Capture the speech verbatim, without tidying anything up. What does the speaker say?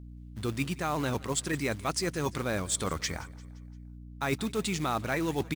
do digitálneho prostredia dvadsiateho prvého storočia. Aj tu totiž má Braillovo